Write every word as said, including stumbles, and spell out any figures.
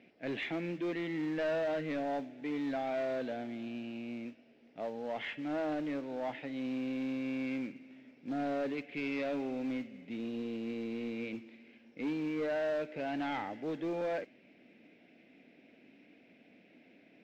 الحمد لله رب العالمين الرحمن الرحيم مالك يوم الدين إياك نعبد وإياك